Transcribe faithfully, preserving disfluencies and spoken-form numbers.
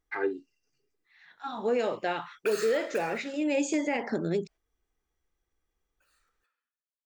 差异？啊，我有的，我觉得主要是因为现在可能